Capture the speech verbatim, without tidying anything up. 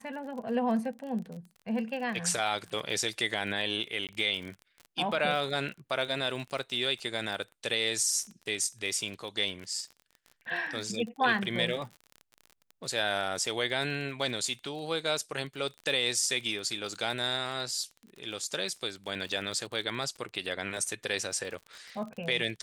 hacer los, do- los once puntos. Es el que gana. Exacto, es el que gana el, el game. Y Ok, para, gan- para ganar un partido hay que ganar tres de, de cinco games. Entonces, ¿de el, el cuánto? primero, o sea, se juegan, bueno, si tú juegas, por ejemplo, tres seguidos y los ganas eh, los tres, pues bueno, ya no se juega más porque ya ganaste tres a cero. Ok, Pero